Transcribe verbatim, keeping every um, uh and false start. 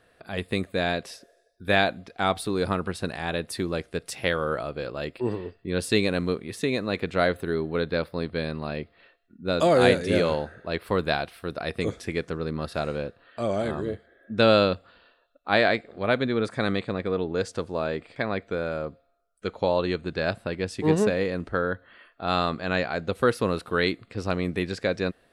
I think that that absolutely one hundred percent added to like the terror of it. Like, mm-hmm. you know, seeing it in a movie, seeing it in like a drive-through would have definitely been like the oh, yeah, ideal, yeah. like for that, for the, I think to get the really most out of it. Oh, I agree. Um, the, I, I, what I've been doing is kind of making like a little list of like, kind of like the, the quality of the death, I guess you could mm-hmm. say, and per, um, and I, I, the first one was great because I mean they just got done